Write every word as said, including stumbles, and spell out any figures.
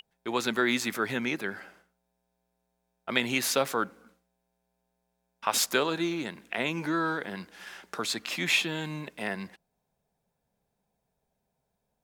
It wasn't very easy for him either. I mean, he suffered hostility and anger and persecution and